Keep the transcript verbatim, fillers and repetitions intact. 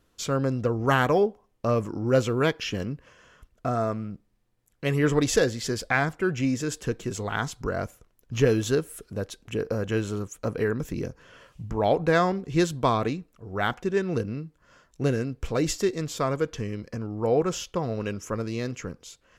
sermon, The Rattle of Resurrection. Um, and here's what he says. He says, after Jesus took his last breath, Joseph, that's uh, Joseph of Arimathea, brought down his body, wrapped it in linen, linen, placed it inside of a tomb, and rolled a stone in front of the entrance.